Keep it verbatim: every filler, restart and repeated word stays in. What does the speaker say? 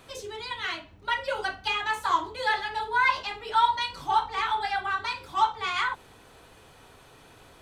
เสียชีวิตได้ยังไงมันอยู่กับแกมาสองเดือนแล้วนะเว้ยเอมบริโอแม่งครบแล้วอวัยวะแม่งครบแล้ว